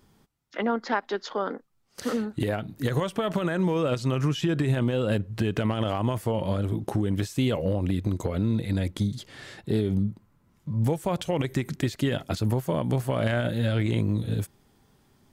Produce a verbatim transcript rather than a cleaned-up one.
Nu tabte jeg tråden. Mm. Ja, jeg kan også spørge på en anden måde. Altså, når du siger det her med, at øh, der mangler rammer for at kunne investere ordentligt i den grønne energi, øh, hvorfor tror du ikke, det, det sker? Altså, hvorfor, hvorfor er, er regeringen øh,